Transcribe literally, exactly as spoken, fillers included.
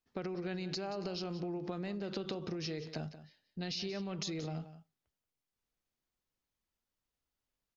per organitzar el desenvolupament de tot el projecte. Naixia Mozilla.